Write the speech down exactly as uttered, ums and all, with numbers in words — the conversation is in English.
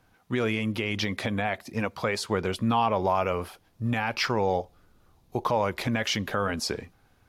really engage and connect in a place where there's not a lot of natural, we'll call it connection currency.